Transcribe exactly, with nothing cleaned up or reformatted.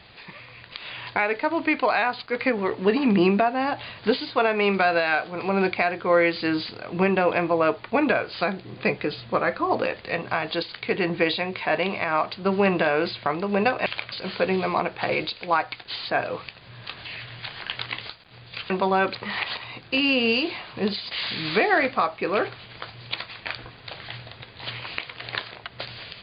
Alright, a couple people ask, okay, what do you mean by that? This is what I mean by that. One of the categories is window envelope windows, I think is what I called it. And I just could envision cutting out the windows from the window envelopes and putting them on a page like so. Envelope E is very popular.